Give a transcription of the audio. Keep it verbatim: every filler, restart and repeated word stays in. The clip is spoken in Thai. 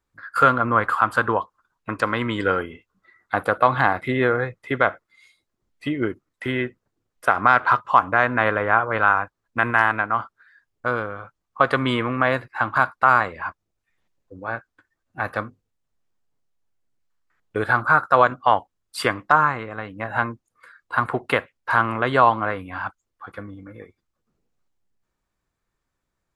เครื่องอำนวยความสะดวกมันจะไม่มีเลยอาจจะต้องหาที่ที่แบบที่อื่นที่สามารถพักผ่อนได้ในระยะเวลานานๆนะเนาะเออพอจะมีมั้งไหมทางภาคใต้อะครับผมว่าอาจจะหรือทางภาคตะวันออกเฉียงใต้อะไรอย่างเงี้ยทางทางภูเก็ตทางระยองอะไรอย่างเงี้ยครับพอจะมีไหมเอ่ย